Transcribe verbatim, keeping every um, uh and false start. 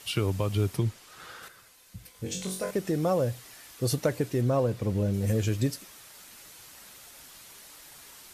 našeho budžetu. Vieš, to sú také tie malé, to sú také tie malé problémy, hej, že vždycky